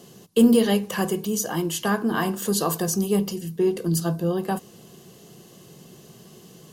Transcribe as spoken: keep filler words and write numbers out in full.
Indirekt hatte dies einen starken Einfluss auf das negative Bild unserer Bürger.